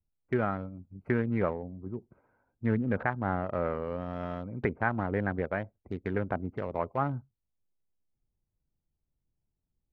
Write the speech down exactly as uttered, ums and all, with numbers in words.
chứ là chưa nhiều, ví dụ như những nước khác mà ở những tỉnh khác mà lên làm việc ấy thì cái lương tám chín triệu đói quá.